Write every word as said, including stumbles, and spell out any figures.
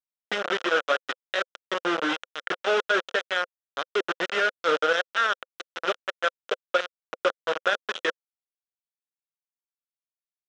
videos like this every single week. You can also check out other videos over there. And if you're not membership,